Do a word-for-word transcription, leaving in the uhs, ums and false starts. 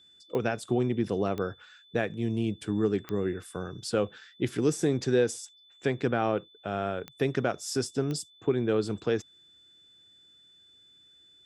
or that's going to be the lever that you need to really grow your firm. So if you're listening to this, think about uh, think about systems, putting those in place.